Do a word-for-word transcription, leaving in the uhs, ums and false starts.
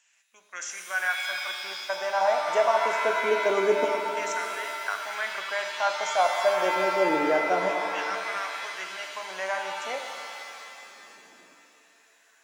To proceed वाले option पर click कर देना है। जब आप इस पर क्लिक करोगे तो आपके सामने डॉक्यूमेंट रिक्वेस्ट का कुछ ऑप्शन देखने को मिल जाता है। यहाँ पर आपको देखने को मिलेगा नीचे